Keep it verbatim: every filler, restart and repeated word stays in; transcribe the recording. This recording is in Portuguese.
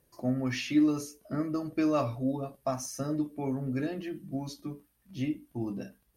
com mochilas andam pela rua passando por um grande busto de Buda.